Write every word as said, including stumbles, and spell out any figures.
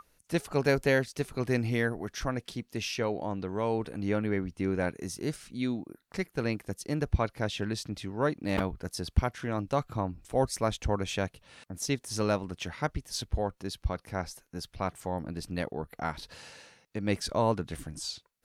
It's difficult out there. It's difficult in here. We're trying to keep this show on the road. And the only way we do that is if you click the link that's in the podcast you're listening to right now that says patreon.com forward slash Tortoiseshack and see if there's a level that you're happy to support this podcast, this platform, and this network at. It makes all the difference.